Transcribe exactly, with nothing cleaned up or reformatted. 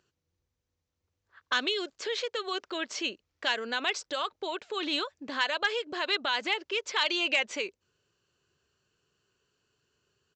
আমি উচ্ছ্বসিত বোধ করছি কারণ আমার স্টক পোর্টফোলিও ধারাবাহিকভাবে বাজারকে ছাড়িয়ে গেছে।